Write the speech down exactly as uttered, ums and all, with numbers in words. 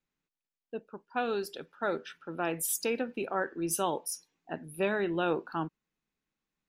The proposed approach provides state-of-the-art results at very low complexity.